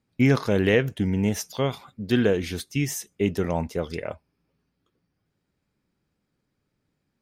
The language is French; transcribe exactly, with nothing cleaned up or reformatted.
Il relève du ministère de la Justice et de l'Intérieur.